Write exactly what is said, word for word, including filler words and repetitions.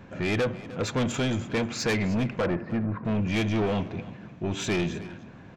feira, as condições do tempo seguem muito parecidas com o dia de ontem, ou seja,